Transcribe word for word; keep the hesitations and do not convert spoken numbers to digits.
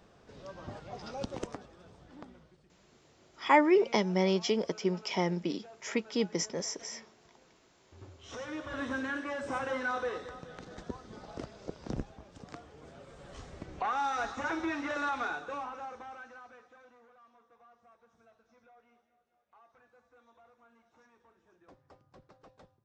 Hiring and managing a team can be tricky businesses.